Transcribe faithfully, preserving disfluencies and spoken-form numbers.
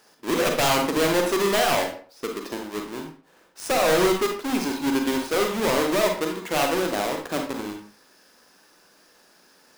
"We are bound to the Emerald City now," said the Tin Woodman. "So, if it pleases you to do so, you are welcome to travel in our company."